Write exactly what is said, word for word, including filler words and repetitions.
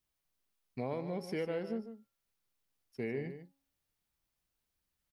No, no, sí era eso. Sí.